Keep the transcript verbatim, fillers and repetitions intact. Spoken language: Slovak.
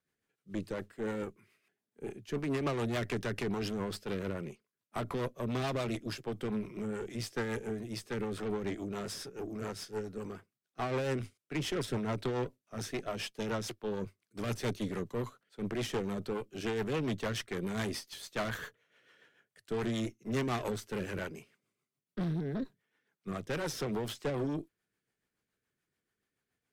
by tak, čo by nemalo nejaké také možno ostré hrany. Ako mávali už potom isté, isté rozhovory u nás, u nás doma. Ale prišiel som na to asi až teraz po dvadsiatich rokoch, som prišiel na to, že je veľmi ťažké nájsť vzťah, ktorý nemá ostré hrany. Mm-hmm. No a teraz som vo vzťahu,